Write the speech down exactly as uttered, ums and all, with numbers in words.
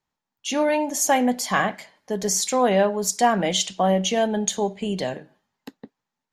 During the same attack, the destroyer was damaged by a German torpedo.